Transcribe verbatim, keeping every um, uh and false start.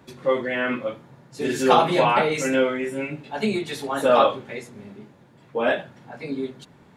program of so digital copy clock and paste. For no reason. I think you just wanted so, to copy and paste maybe. What? I think you